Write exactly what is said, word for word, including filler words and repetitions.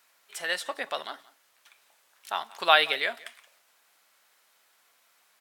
Teleskop yapalım ha. Tamam, kulağa geliyor.